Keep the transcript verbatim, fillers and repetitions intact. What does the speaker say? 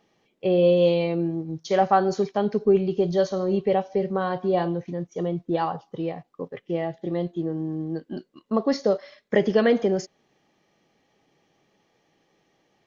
e mm, ce la fanno soltanto quelli che già sono iperaffermati e hanno finanziamenti altri, ecco, perché altrimenti non... non- Ma questo praticamente non...